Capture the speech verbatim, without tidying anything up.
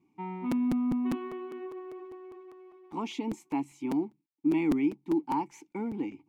Prochaine station, Mary to Axe early.